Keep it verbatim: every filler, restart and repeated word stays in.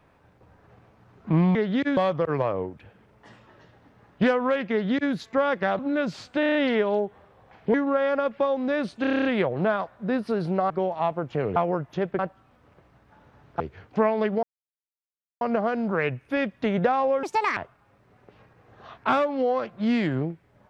You motherload. Eureka, you struck out in the steal. We ran up on this deal. Now, this is not a opportunity. Our typical for only one hundred fifty dollars tonight. I want you